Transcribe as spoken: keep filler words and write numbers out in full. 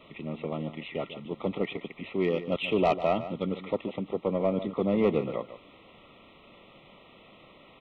finansowania tych świadczeń, bo kontrakt się podpisuje na trzy lata, natomiast kwoty są proponowane tylko na jeden rok.